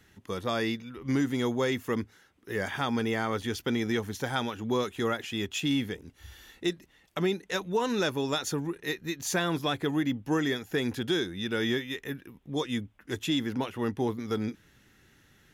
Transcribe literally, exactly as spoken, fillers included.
but I moving away from yeah, how many hours you're spending in the office to how much work you're actually achieving. It, I mean, at one level, that's a. It, it sounds like a really brilliant thing to do. You know, you, you, it, what you achieve is much more important than